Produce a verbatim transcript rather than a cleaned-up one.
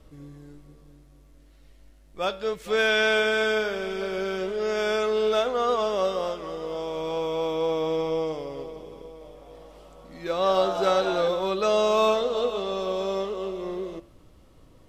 واغفر لنا يا ذا العلا